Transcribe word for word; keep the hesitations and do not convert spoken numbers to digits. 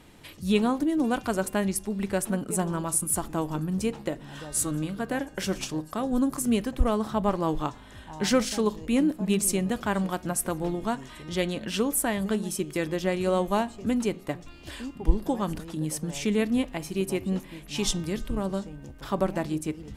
Ең алдымен олар Қазақстан Республикасының заңнамасын сақтауға міндетті. Сонымен қатар жұртшылыққа оның қызметі туралы хабарлауға, жұртшылықпен белсенді қарым-қатынаста болуға және жыл сайынғы есептерді жариялауға міндетті. Бұл қоғамдық кеңес мүшелеріне әсер ететін шешімдер туралы хабардар етеді.